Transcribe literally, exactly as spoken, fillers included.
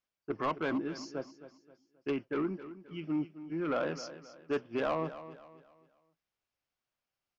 The problem is that they don't even realize that they are